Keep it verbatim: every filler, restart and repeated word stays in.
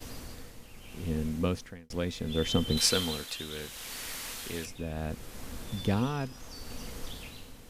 in most translations, or something similar to it, is that God